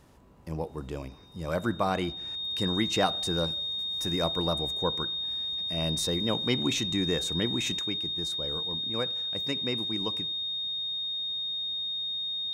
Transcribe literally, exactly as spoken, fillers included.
in what we're doing. You know, everybody can reach out to the, to the upper level of corporate and say, you know, maybe we should do this, or maybe we should tweak it this way, or, or you know what, I think maybe if we look at